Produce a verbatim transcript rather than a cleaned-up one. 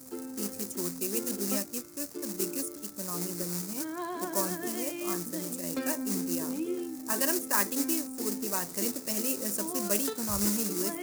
पीछे छोड़ते हुए जो दुनिया की फिफ्थ बिगेस्ट इकोनॉमी बनी है वो कौन सी है? तो आंसर हो जाएगा इंडिया। अगर हम स्टार्टिंग के फोर की बात करें तो पहले सबसे बड़ी इकोनॉमी है यूएस